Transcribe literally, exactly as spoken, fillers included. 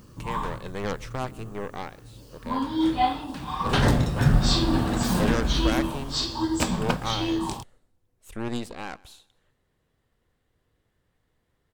camera, and they are tracking your eyes, okay? They are tracking your eyes through these apps.